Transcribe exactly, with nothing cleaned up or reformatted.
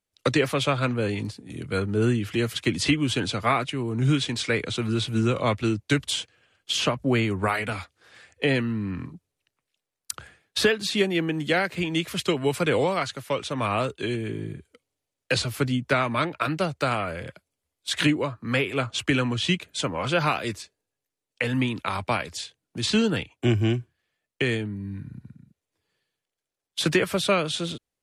Og derfor så har han været, i en, været med i flere forskellige tv-udsendelser, radio, nyhedsindslag osv. osv. og er blevet døbt Subway Rider. Øhm, selv siger han, jamen jeg kan egentlig ikke forstå, hvorfor det overrasker folk så meget. Øh, altså fordi der er mange andre, der øh, skriver, maler, spiller musik, som også har et almen arbejde ved siden af. Mm-hmm. Øhm, så derfor så, så,